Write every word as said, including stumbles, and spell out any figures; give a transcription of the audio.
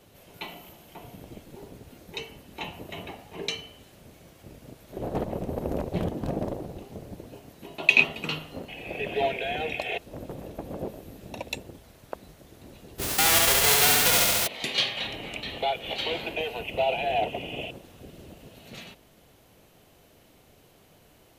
Keep going down. About split the difference, about half.